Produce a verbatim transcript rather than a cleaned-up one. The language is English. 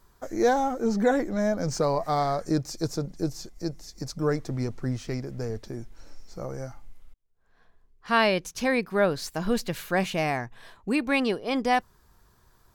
Yeah, it's great, man. And so uh, it's it's a it's it's it's great to be appreciated there too. So yeah. Hi, it's Terry Gross, the host of Fresh Air. We bring you in-depth